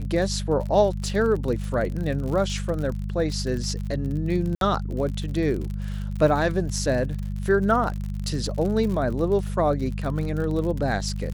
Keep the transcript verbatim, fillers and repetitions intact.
guests were all terribly frightened and rushed from their places and knew not what to do. But Ivan said, "Fear not, 'tis only my little Froggy coming in her little basket."